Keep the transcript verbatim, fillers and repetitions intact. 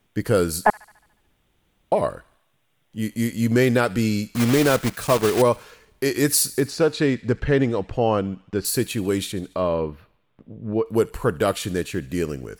because you are you, you you may not be you may not be covered. Well, it, it's it's such a depending upon the situation of what what production that you're dealing with.